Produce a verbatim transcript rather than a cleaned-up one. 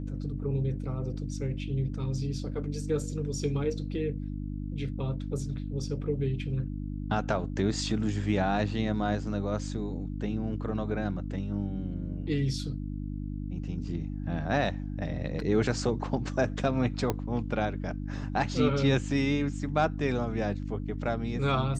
tá tudo cronometrado, tudo certinho e tal, e isso acaba desgastando você mais do que, de fato, fazendo com que você aproveite, né? Ah, tá. O teu estilo de viagem é mais um negócio... Tem um cronograma, tem um... Isso. Entendi. É, é, eu já sou completamente ao contrário, cara. A gente uhum. ia se, se bater numa viagem, porque pra mim... Assim,